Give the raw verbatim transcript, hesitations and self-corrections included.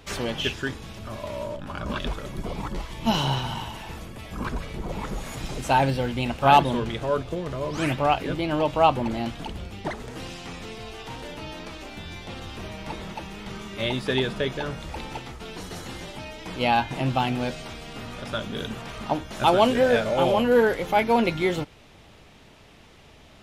Switch. Get free. Oh, my Atlanta. This Ivysaur is being a problem. Ivysaur be hardcore, dog. Being a pro yep. being a real problem, man. And you said he has takedown? Yeah, and Vine Whip. That's not good. I, That's I not wonder. Good I wonder if I go into Gears of